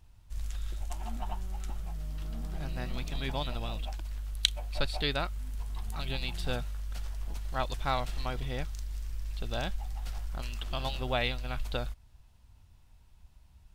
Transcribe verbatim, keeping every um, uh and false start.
And then we can move on in the world. So to do that, I'm going to need to route the power from over here to there, and along the way I'm going to have to